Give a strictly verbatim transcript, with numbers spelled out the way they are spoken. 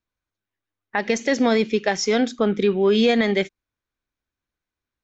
Aquestes modificacions contribuïen en definitiva